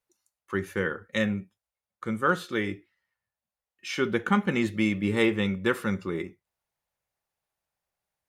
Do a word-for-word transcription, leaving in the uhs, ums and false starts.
prefer? And conversely, should the companies be behaving differently